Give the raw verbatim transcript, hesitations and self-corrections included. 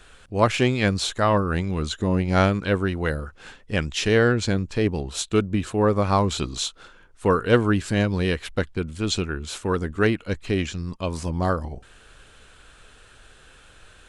Washing and scouring was going on everywhere, and chairs and tables stood before the houses, for every family expected visitors for the great occasion of the morrow.